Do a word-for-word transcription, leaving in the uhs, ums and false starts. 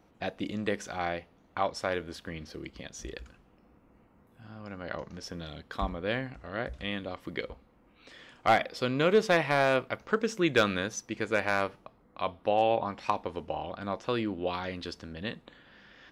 at the index I outside of the screen so we can't see it. Uh, what am I? Oh, missing a comma there. Alright, and off we go. Alright, so notice I have, I've purposely done this because I have a ball on top of a ball, and I'll tell you why in just a minute.